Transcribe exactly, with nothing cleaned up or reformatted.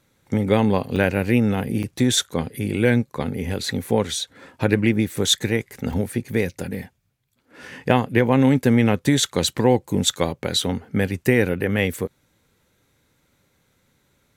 Min gamla lärarinna i tyska i Lönkan i Helsingfors hade blivit förskräckt när hon fick veta det. Ja, det var nog inte mina tyska språkkunskaper som meriterade mig för